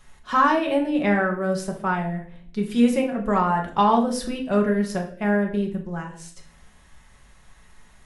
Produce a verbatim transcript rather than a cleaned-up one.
High in the air rose the fire, diffusing abroad all the sweet odors of Araby the blest.